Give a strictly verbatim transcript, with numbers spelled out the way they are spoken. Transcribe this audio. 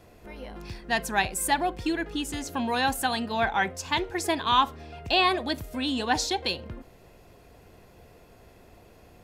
For you. That's right, several pewter pieces from Royal Selangor are ten percent off and with free U S shipping.